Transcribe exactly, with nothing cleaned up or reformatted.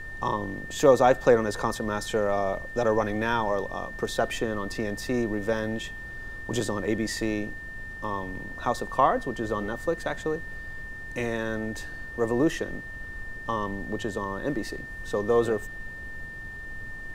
um, shows I've played on as Concertmaster uh, that are running now are uh, Perception on T N T, Revenge, which is on A B C, um, House of Cards, which is on Netflix actually, and Revolution, um, which is on N B C. So those are